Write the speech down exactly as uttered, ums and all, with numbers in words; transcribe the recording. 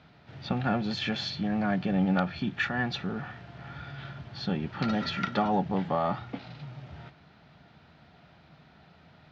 Sometimes it's just you're not getting enough heat transfer, so you put an extra dollop of uh,